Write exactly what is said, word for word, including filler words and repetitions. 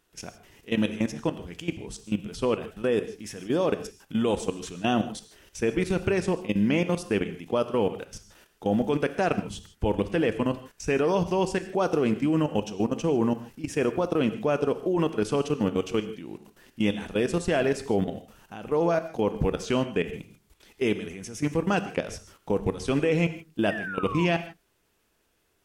Emergencias con tus equipos, impresoras, redes y servidores. Lo solucionamos. Servicio expreso en menos de veinticuatro horas. ¿Cómo contactarnos? Por los teléfonos cero dos uno dos, cuatro dos uno, ocho uno ocho uno y cero cuatro dos cuatro, uno tres ocho, nueve ocho dos uno. Y en las redes sociales como arroba Corporación Degen. Emergencias informáticas. Corporación Degen, la tecnología